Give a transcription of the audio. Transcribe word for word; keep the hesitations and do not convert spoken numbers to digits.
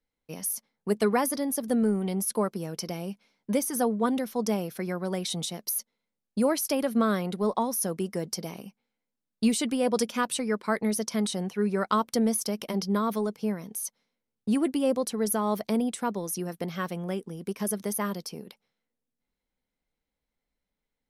With the residents of the moon in Scorpio today, this is a wonderful day for your relationships. Your state of mind will also be good today. You should be able to capture your partner's attention through your optimistic and novel appearance. You would be able to resolve any troubles you have been having lately because of this attitude.